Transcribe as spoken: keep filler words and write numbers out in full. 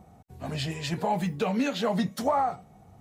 Non mais j'ai pas envie de dormir, j'ai envie de toi.